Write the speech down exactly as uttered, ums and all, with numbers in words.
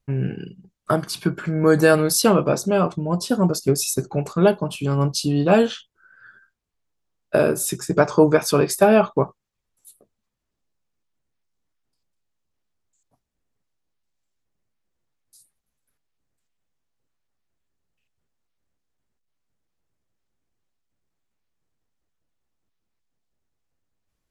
hum, un petit peu plus moderne aussi, on va pas se mettre- mentir, hein, parce qu'il y a aussi cette contrainte-là quand tu viens d'un petit village, euh, c'est que c'est pas trop ouvert sur l'extérieur, quoi.